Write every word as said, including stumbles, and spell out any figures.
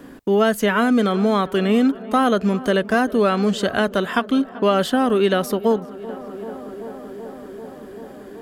واسعة من المواطنين طالت ممتلكات ومنشآت الحقل وأشاروا إلى سقوط